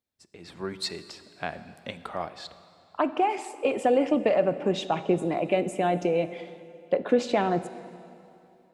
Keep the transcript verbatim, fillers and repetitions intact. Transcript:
is rooted um, in Christ. I guess it's a little bit of a pushback, isn't it, against the idea that Christianity